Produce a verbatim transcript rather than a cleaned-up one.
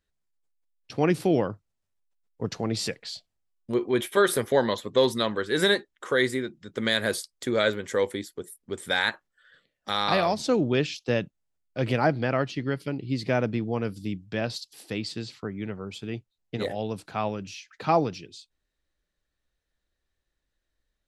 twenty-four, or twenty-six. Which, first and foremost, with those numbers, isn't it crazy that, that the man has two Heisman trophies with, with that? Um, I also wish that, again, I've met Archie Griffin. He's got to be one of the best faces for a university in yeah. all of college colleges.